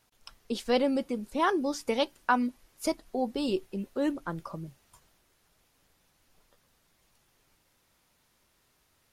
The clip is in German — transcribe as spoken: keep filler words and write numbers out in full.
Ich werde mit dem Fernbus direkt am Z O B in Ulm ankommen.